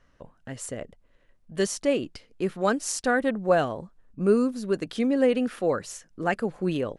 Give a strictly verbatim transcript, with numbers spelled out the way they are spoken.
I said. The state, if once started well, moves with accumulating force, like a wheel.